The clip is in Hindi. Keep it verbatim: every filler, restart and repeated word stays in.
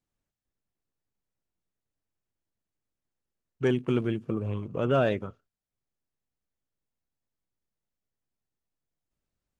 बिल्कुल बिल्कुल भाई, मजा आएगा।